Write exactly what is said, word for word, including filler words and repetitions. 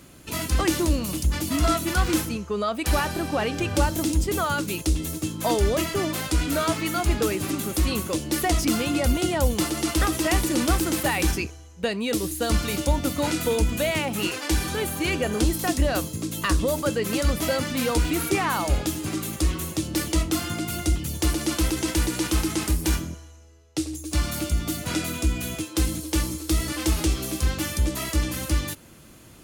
oito um nove nove cinco nove quatro quatro quatro dois nove ou oito um nove nove dois cinco cinco sete seis seis um. Acesse o nosso site danilo sample ponto com ponto br. Nos siga no Instagram, arroba Danilo Sample Oficial.